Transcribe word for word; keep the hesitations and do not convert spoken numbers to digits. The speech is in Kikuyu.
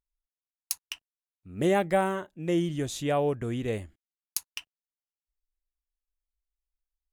Mĩanga nĩ irio cia ũndũire.